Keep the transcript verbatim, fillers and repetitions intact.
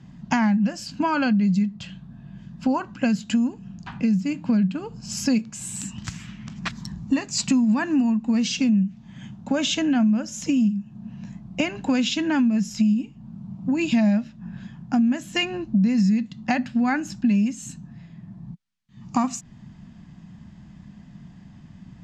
and the smaller digit. four plus two is equal to six. Let's do one more question. Question number C. In question number C, we have a missing digit at ones place of